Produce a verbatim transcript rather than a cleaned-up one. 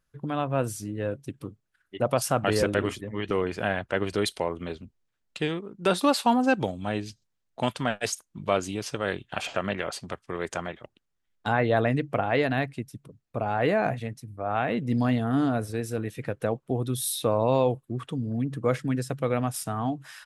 como ela vazia, tipo, dá pra Acho que saber você pega ali. os, os dois, é, pega os dois polos mesmo. Que eu- das duas formas é bom, mas quanto mais vazia você vai achar melhor, assim, para aproveitar melhor. Ah, e além de praia, né? Que tipo, praia a gente vai de manhã, às vezes ali fica até o pôr do sol, curto muito, gosto muito dessa programação.